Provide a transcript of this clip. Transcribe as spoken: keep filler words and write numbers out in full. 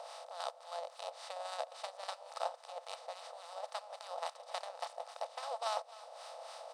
abból, és, és ezzel a munkakérdéssel is úgy voltam, hogy jó, hát hogyha nem veszek sehova,